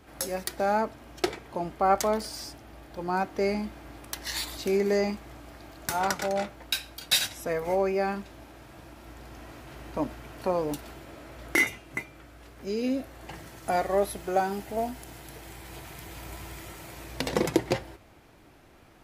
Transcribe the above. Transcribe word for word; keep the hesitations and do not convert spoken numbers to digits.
Ya está con papas, tomate, chile, ajo, cebolla, to todo. Y arroz blanco.